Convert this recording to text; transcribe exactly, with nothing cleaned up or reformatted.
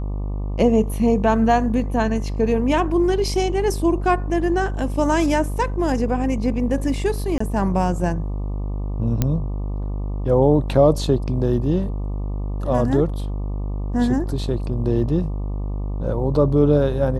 Evet, heybemden bir tane çıkarıyorum. Ya bunları şeylere, soru kartlarına e, falan yazsak mı acaba? Hani cebinde taşıyorsun ya sen bazen. Hı hı. Ya o kağıt şeklindeydi. Hı hı. A dört Hı hı. çıktı şeklindeydi. E, o da böyle yani